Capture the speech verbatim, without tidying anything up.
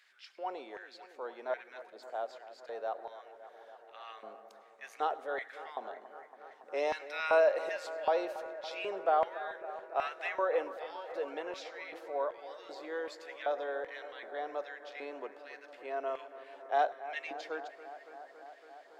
twenty years for a United Methodist pastor to stay that long um, is not very common. And uh, his wife, Jean Bauer, uh, they were involved in ministry for all those years together, and my grandmother, Jean, would play the piano at many churches.